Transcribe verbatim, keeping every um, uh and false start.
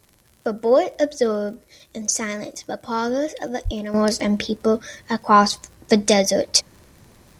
The boy observed in silence the progress of the animals and people across the desert.